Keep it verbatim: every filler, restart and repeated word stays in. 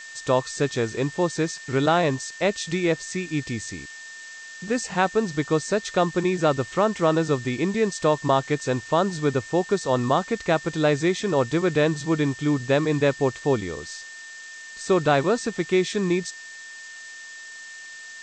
stocks such as Infosys, Reliance, H D F C et cetera. This happens because such companies are the front runners of the Indian stock markets, and funds with a focus on market capitalization or dividends would include them in their portfolios. So diversification needs